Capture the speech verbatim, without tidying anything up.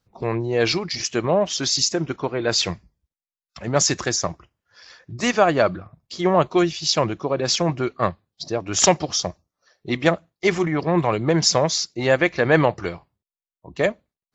qu'on y ajoute justement ce système de corrélation? Eh bien, c'est très simple. Des variables qui ont un coefficient de corrélation de un, c'est-à-dire de cent pour cent, eh bien, évolueront dans le même sens et avec la même ampleur. Ok ?